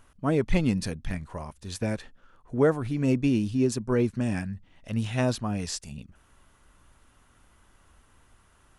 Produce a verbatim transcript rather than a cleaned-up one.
"My opinion," said Pencroft, "is that, whoever he may be, he is a brave man, and he has my esteem."